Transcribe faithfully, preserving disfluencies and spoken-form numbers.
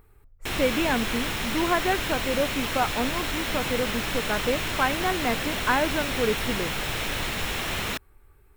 স্টেডিয়ামটি দু হাজার সতেরো ফিফা অনূর্ধ্ব সতেরো বিশ্বকাপের ফাইনাল ম্যাচের আয়োজন করেছিল।